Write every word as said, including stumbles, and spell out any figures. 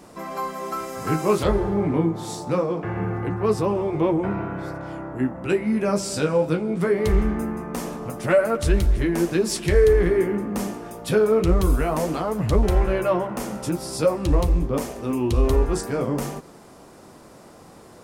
It was almost love, it was almost. We bleed ourselves in vain. I try to clear this game. Turn around, I'm holding on to someone, but the love is gone.